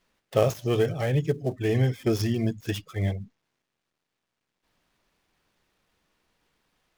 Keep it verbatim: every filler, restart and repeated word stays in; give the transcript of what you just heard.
Das würde einige Probleme für Sie mit sich bringen.